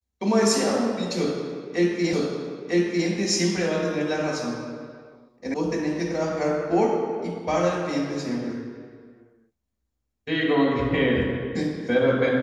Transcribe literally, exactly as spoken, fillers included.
Como decía un dicho, el cliente, el cliente siempre va a tener la razón. Entonces, vos tenés que trabajar por y para el cliente siempre. Sí, como que de repente